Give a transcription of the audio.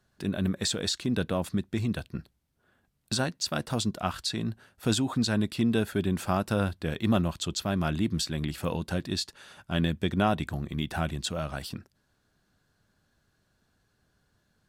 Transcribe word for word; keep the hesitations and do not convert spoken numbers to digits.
in einem S O S-Kinderdorf mit Behinderten. Seit zweitausendachtzehn versuchen seine Kinder für den Vater, der immer noch zu zweimal lebenslänglich verurteilt ist, eine Begnadigung in Italien zu erreichen.